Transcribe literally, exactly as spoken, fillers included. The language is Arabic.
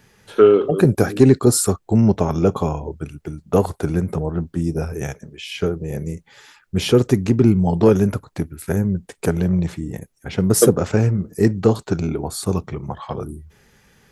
ممكن تحكي لي قصة تكون متعلقة بال- بالضغط اللي انت مريت بيه ده؟ يعني مش شرط، يعني مش شرط تجيب الموضوع اللي انت كنت فاهم تكلمني فيه، يعني عشان بس ابقى فاهم ايه الضغط اللي وصلك للمرحلة دي.